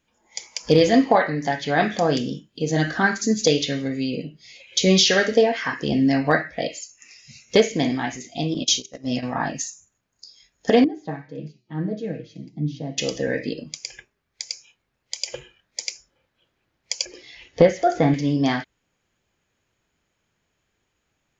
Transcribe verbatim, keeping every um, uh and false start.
It is important that your employee is in a constant state of review to ensure that they are happy in their workplace. This minimizes any issues that may arise. Put in the start date and the duration and schedule the review. This will send an email